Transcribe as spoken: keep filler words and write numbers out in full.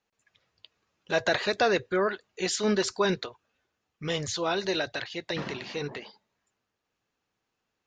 La tarjeta de Pearl es un descuento mensual de la tarjeta inteligente.